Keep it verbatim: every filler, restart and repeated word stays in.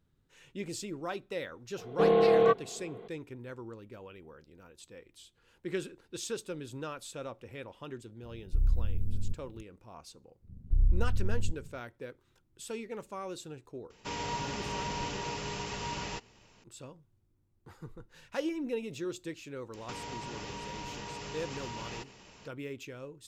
You can see right there, just right there, that the same thing can never really go anywhere in the United States because the system is not set up to handle hundreds of millions of claims. It's totally impossible. Not to mention the fact that, so you're going to file this in a court. So? How are you even going to get jurisdiction over lots of these organizations? They have no money. W H O,